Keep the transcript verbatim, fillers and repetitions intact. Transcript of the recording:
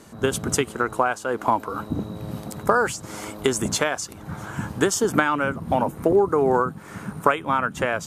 this particular Class A pumper. First is the chassis. This is mounted on a four-door Freightliner chassis.